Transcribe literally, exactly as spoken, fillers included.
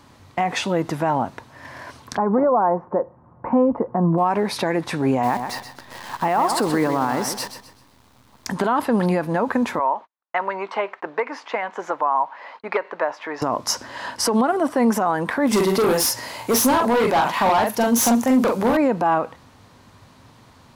actually develop. I realized that paint and water started to react. I also realized that often when you have no control, and when you take the biggest chances of all, you get the best results. So one of the things I'll encourage you to do is, is not worry about how I've done something, but worry about